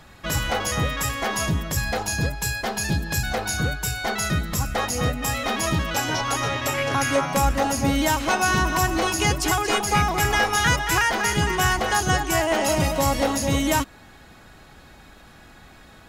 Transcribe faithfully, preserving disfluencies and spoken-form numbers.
आगे करल बिया हवा हनी के छौड़ी पहुनवा खातिर मातल गे करल बिया।